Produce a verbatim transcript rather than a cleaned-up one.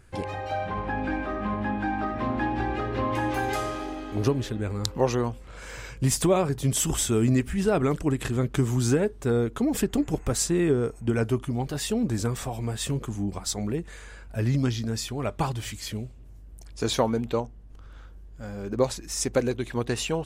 Bonjour Michel Bernard. Bonjour. L'histoire est une source inépuisable hein, pour l'écrivain que vous êtes. Euh, comment fait-on pour passer euh, de la documentation, des informations que vous rassemblez, à l'imagination, à la part de fiction ? Ça se fait en même temps. Euh, d'abord, c'est, c'est pas de la documentation,